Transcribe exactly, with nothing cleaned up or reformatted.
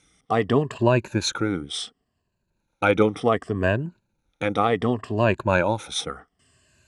I don't like this cruise. I don't like the men, and I don't like my officer.